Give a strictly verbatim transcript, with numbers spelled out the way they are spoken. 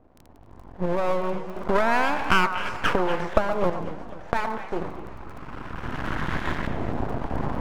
Where up to seven something.